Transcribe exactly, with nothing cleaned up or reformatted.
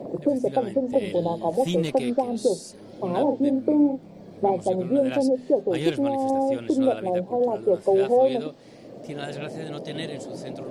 Chung cái tầm trung cùng của nó có một cái không gian kiểu khá là riêng tư và dành riêng cho những kiểu tổ chức sinh nhật này hay là kiểu cầu hôn này.